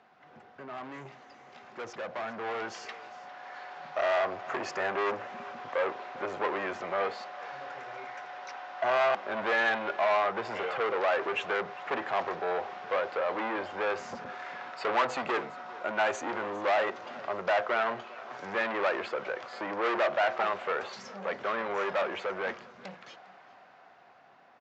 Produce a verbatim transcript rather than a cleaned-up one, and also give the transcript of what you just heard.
An Omni, just got barn doors, um, pretty standard, but this is what we use the most. Uh, and then uh, this is a Totalite, which they're pretty comparable, but uh, we use this. So once you get a nice even light on the background, then you light your subject. So you worry about background first. Like, don't even worry about your subject.